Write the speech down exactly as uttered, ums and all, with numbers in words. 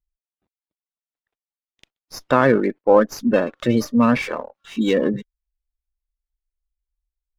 Style reports back to his marshal via